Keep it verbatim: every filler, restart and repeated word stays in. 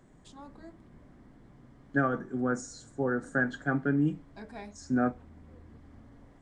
group? No, it was for a French company. Okay. It's not